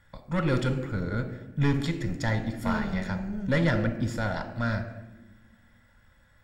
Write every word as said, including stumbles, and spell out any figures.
รวดเร็วจนเผลอลืมคิดถึงใจอีกฝ่ายไงครับและอย่างมันอิสระมาก